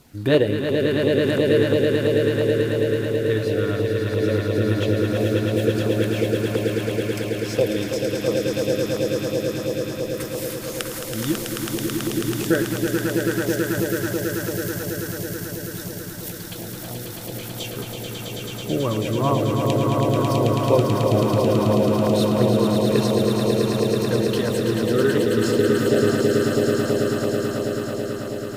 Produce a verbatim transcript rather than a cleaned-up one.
Bere. Oh, I was wrong. That's all